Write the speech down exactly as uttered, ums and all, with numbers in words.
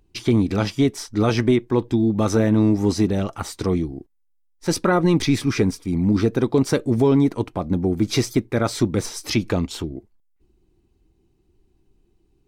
čištění dlaždic, dlažby, plotů, bazénů, vozidel a strojů. Se správným příslušenstvím můžete dokonce uvolnit odpad nebo vyčistit terasu bez stříkanců.